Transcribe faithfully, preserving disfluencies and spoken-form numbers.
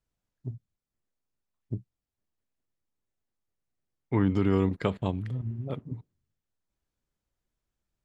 Uyduruyorum kafamdan.